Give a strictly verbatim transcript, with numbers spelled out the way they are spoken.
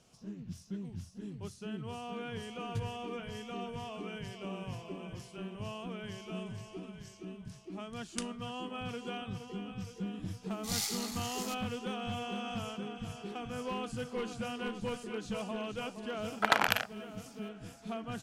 حسین وویلا وویلا وویلا حسین وویلا همشون نامردن همشون نامردن همه واسه کشتنت غسل شهادت کردن همه